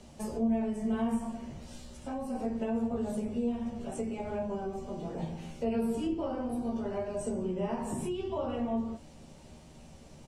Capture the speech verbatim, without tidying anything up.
Una vez más, estamos afectados por la sequía, la sequía no la podemos controlar, pero sí podemos controlar la seguridad, sí podemos